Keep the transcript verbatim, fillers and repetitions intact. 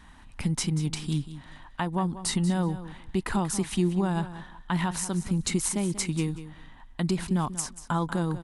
continued he. I want to know, because if you were, I have something to say to you, and if not, I'll go.